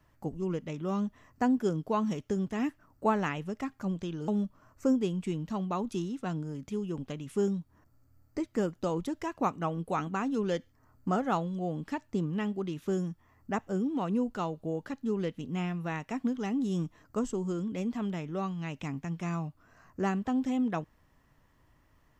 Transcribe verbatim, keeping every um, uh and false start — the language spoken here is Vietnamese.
Cục Du lịch Đài Loan tăng cường quan hệ tương tác, qua lại với các công ty lữ hành, phương tiện truyền thông báo chí và người tiêu dùng tại địa phương. Tích cực tổ chức các hoạt động quảng bá du lịch, mở rộng nguồn khách tiềm năng của địa phương, đáp ứng mọi nhu cầu của khách du lịch Việt Nam và các nước láng giềng có xu hướng đến thăm Đài Loan ngày càng tăng cao, làm tăng thêm động